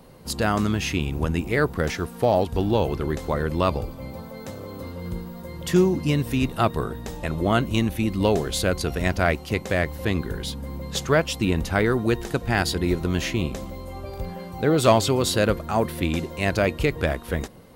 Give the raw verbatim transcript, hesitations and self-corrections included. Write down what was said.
down the machine when the air pressure falls below the required level. Two infeed upper and one infeed lower sets of anti-kickback fingers stretch the entire width capacity of the machine. There is also a set of outfeed anti-kickback fingers.